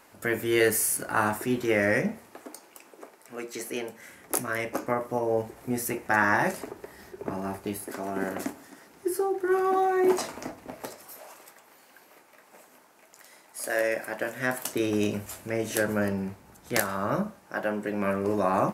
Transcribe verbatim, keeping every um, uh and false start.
previous uh, video, which is in my purple music bag. I love this color. It's so bright. So I don't have the measurement here. I don't bring my ruler.